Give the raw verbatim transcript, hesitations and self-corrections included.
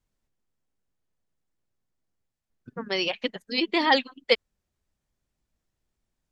No me digas que te subiste algún tema.